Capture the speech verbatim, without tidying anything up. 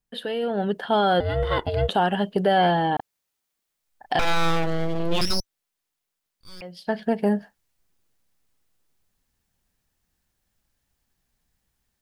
شوية ومامتها لونها شعرها كده. آم، يلو. مش فاكرة كده.